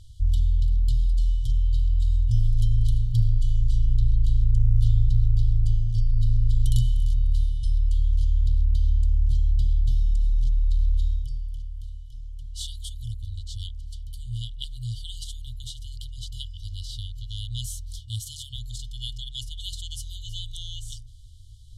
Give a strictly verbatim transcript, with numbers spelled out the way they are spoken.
スタジオにお越しいただいております。